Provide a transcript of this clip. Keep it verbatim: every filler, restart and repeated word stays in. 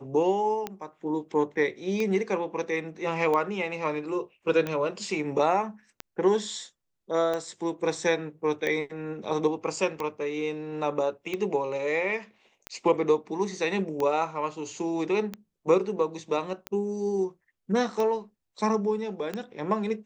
karbo, empat puluh protein. Jadi karbo protein yang hewani ya, ini hewani dulu. Protein hewani itu seimbang. Terus uh, sepuluh persen protein atau dua puluh persen protein nabati itu boleh. sepuluh sampai dua puluh sisanya buah sama susu. Itu kan baru tuh bagus banget tuh. Nah, kalau karbonya banyak emang ini